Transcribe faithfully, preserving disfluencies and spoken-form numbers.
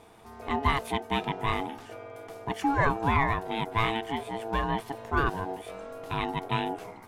And that's a big advantage. But you are aware of the advantages as well as the problems and the danger.